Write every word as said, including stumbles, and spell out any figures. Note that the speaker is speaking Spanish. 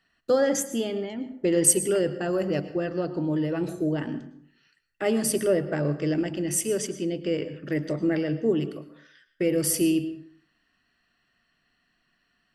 Todas tienen, pero el ciclo de pago es de acuerdo a cómo le van jugando. Hay un ciclo de pago que la máquina sí o sí tiene que retornarle al público, pero si